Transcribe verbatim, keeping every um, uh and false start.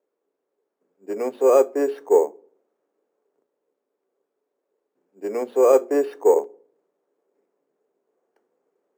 Dinuso apisco. Dinuso apisco.